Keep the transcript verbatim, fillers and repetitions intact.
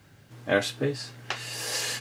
airspace.